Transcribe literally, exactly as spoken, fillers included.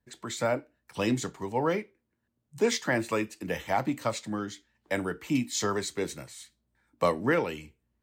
six percent claims approval rate. This translates into happy customers and repeat service business. But really,